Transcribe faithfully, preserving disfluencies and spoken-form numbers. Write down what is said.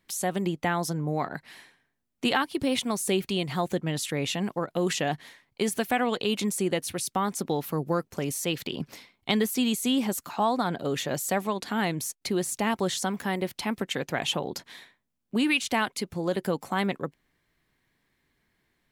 seventy thousand more. The Occupational Safety and Health Administration, or OSHA, is the federal agency that's responsible for workplace safety, and the C D C has called on OSHA several times to establish some kind of temperature threshold. We reached out to Politico climate reporter